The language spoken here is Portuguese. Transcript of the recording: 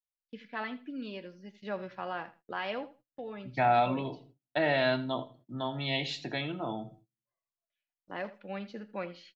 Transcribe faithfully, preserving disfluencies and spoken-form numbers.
que fica lá em Pinheiros. Não sei se você já ouviu falar. Lá é o point do point. Galo, é, não, não me é estranho, não. Lá é o point do point.